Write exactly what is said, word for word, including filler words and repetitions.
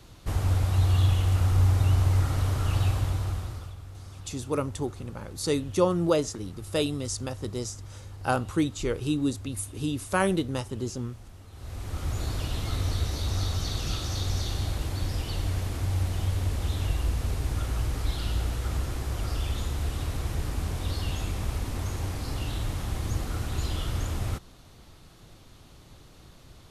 Which is what I'm talking about. So John Wesley, the famous Methodist um, preacher, he was bef he founded Methodism